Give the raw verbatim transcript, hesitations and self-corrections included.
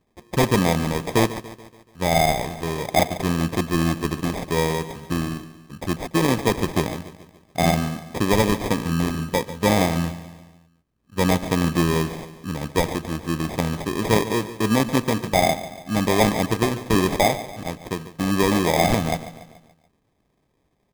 take a moment or take the, the opportunity to breathe, to be still, to be, to experience what you're feeling, um, to whatever extent you need. But then, the next thing you do is, you know, drop your teeth, do these things. So, so it, it makes me think about, number one, empathy for yourself, like to be where you are, and that